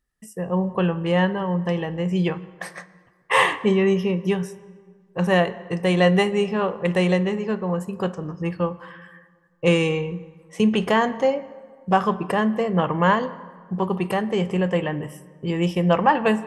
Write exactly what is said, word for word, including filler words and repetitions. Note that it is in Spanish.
un colombiano, un tailandés y yo. Y yo dije, Dios, o sea, el tailandés dijo, el tailandés dijo como cinco tonos, dijo eh, sin picante, bajo picante, normal, un poco picante y estilo tailandés. Y yo dije, normal, pues.